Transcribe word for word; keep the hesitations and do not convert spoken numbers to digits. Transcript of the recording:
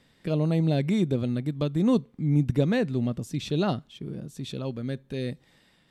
נקרא לא נעים להגיד, אבל נגיד בעדינות, מתגמד לעומת השיא שלה, שהשיא שלה הוא באמת